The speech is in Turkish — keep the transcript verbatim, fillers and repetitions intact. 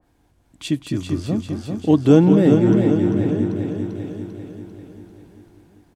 çift yıldızın o dönme yönü